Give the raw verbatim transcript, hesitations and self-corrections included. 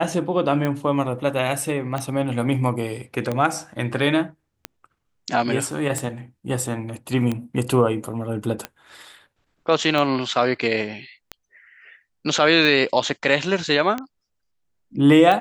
Hace poco también fue a Mar del Plata, hace más o menos lo mismo que, que Tomás, entrena Ah, y mira. eso, y hacen, y hacen streaming, y estuvo ahí por Mar del Plata. Claro, sí, no, no sabía que... No sabía de Ose Kressler, ¿se llama? Lea